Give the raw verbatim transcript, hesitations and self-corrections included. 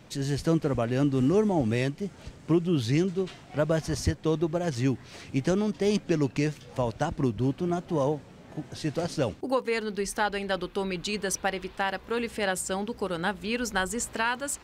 Eles estão trabalhando normalmente, produzindo para abastecer todo o Brasil. Então não tem pelo que faltar produto na atual situação. O governo do estado ainda adotou medidas para evitar a proliferação do coronavírus nas estradas